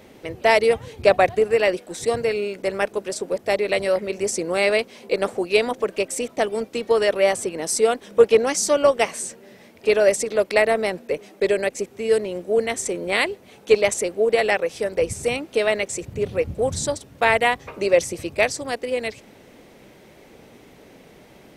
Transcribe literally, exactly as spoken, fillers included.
Que a partir de la discusión del, del marco presupuestario del año dos mil diecinueve eh, nos juguemos porque exista algún tipo de reasignación, porque no es solo gas, quiero decirlo claramente, pero no ha existido ninguna señal que le asegure a la región de Aysén que van a existir recursos para diversificar su matriz energética.